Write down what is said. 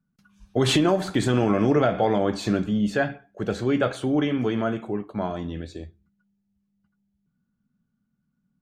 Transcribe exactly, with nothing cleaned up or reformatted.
Ossinovski sõnul on Urve Palo otsinud viise, kuidas võidaks suurim võimalik hulk maainimesi.